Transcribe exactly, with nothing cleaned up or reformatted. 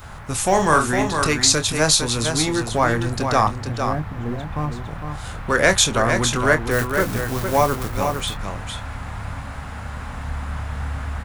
The former agreed to take such vessels as we required him to dock as rapidly as possible, where Exodar would direct their equipment with water propellers.